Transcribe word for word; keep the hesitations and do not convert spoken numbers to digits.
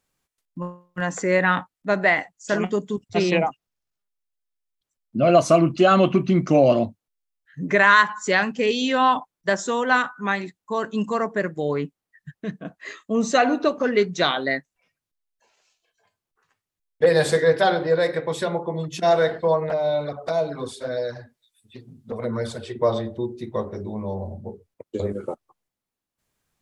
Buonasera. Vabbè, saluto tutti. Buonasera. Noi la salutiamo tutti in coro. Grazie, anche io da sola, ma il cor in coro per voi. Un saluto collegiale. Bene, segretario, direi che possiamo cominciare con eh, l'appello, se dovremmo esserci quasi tutti, qualcheduno.